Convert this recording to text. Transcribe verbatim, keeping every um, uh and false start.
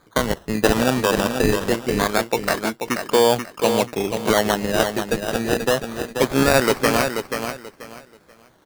Como sintiendo noticias final apocalíptico, como que la humanidad se está extendiendo, es uno de los temas, los temas, los temas.